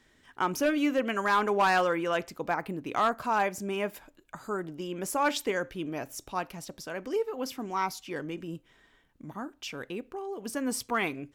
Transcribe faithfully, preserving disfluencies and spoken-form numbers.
Um, some of you that have been around a while or you like to go back into the archives may have heard the Massage Therapy Myths podcast episode. I believe it was from last year, maybe March or April. It was in the spring.